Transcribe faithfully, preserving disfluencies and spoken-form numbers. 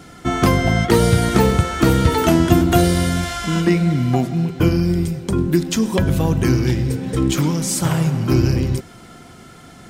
Linh mục ơi, được Chúa gọi vào đời, Chúa sai người